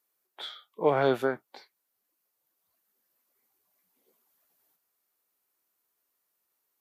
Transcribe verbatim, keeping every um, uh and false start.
אוהבת.